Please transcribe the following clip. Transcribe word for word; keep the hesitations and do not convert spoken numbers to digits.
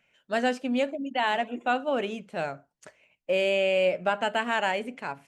Mas acho que minha comida árabe favorita é batata haraz e kafta.